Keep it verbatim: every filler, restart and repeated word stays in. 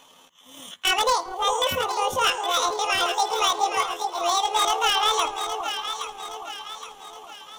അവനെ നല്ല സന്തോഷമാണ് എന്റെ വായിലേക്ക് മാറ്റിയപ്പോ നേരം നേരം കാണാലോ.